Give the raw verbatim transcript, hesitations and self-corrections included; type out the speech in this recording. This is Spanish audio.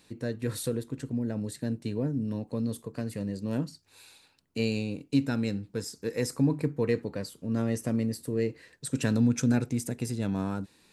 Ahorita yo solo escucho como la música antigua, no conozco canciones nuevas. Eh, y también, pues e- es como que por épocas. Una vez también estuve escuchando mucho un artista que se llamaba